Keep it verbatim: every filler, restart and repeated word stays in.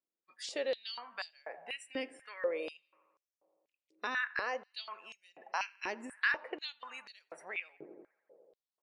should have known better. This next story, I I don't even I, I just I could not believe that it was real.